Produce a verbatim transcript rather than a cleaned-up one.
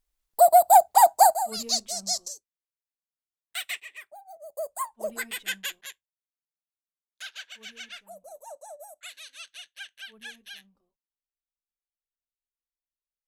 Audio Jungle. Audio Jungle. Audio Jungle. Audio Jungle.